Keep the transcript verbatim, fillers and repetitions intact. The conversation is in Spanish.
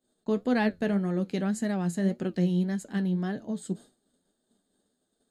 corporal, pero no lo quiero hacer a base de proteínas animal o su